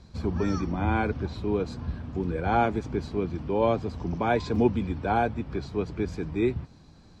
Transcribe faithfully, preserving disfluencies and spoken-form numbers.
Seu banho de mar, pessoas vulneráveis, pessoas idosas, com baixa mobilidade, pessoas P C D.